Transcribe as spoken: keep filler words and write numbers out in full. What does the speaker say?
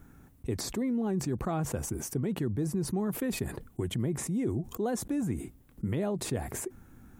It streamlines your processes to make your business more efficient, which makes you less busy. Mail checks,